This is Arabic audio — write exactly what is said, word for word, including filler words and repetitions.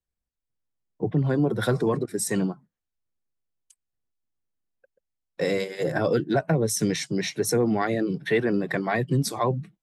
اوبنهايمر دخلته برضه في السينما. أه هقول لا، بس مش مش لسبب معين غير ان كان معايا اتنين صحاب